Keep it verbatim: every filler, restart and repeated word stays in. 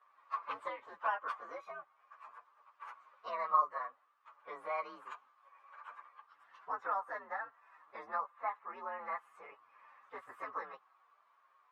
Insert to the proper position, and I'm all done. It was that easy. Once we're all said and done, there's no theft relearn necessary. Just to simply make